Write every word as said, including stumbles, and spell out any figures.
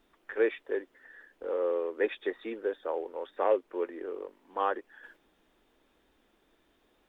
creșteri uh, excesive sau unor salturi uh, mari.